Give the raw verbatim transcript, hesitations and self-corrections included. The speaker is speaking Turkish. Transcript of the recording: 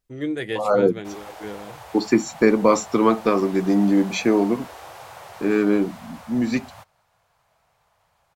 Bugün de geçmez bence Evet. abi ya. O sesleri bastırmak lazım, dediğin gibi bir şey olur. Ee, müzik